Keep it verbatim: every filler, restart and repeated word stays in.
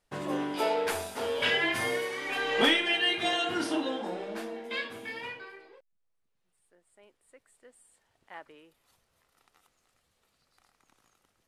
Baby, they got us alone. It's the Saint Sixtus Abbey.